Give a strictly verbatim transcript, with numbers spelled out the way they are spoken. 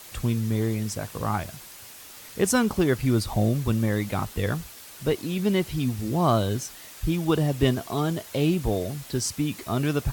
between Mary and Zechariah. It's unclear if he was home when Mary got there, but even if he was, he would have been unable to speak under the